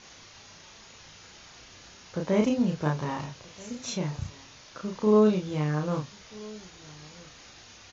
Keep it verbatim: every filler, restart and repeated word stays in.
Подари мне подарок сейчас, куклу Ульяну.